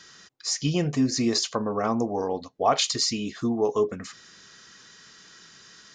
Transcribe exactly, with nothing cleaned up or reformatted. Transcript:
Ski enthusiasts from around the world watch to see who will open first.